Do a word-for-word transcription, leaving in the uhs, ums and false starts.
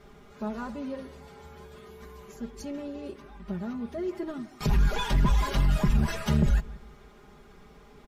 बड़ा भी है, सच्ची में ये बड़ा होता है इतना?